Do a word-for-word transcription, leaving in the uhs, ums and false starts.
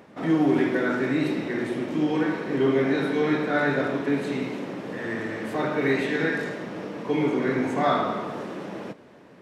più le caratteristiche, le strutture e l'organizzazione tale da poterci eh, far crescere come vorremmo farlo.